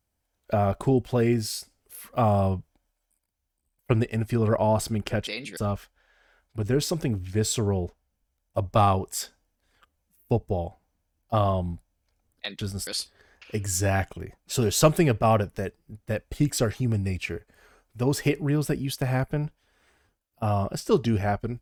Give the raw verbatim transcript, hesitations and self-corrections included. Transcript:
uh, cool plays uh, from the infield are awesome and catch Dangerous. stuff. But there's something visceral about football. Um, and business. Exactly. So there's something about it that, that piques our human nature. Those hit reels that used to happen, uh, still do happen,